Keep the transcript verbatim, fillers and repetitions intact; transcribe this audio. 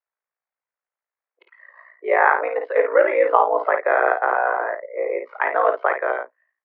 Yeah, I mean, it's, it really is almost like a, uh, it's, I know it's like a,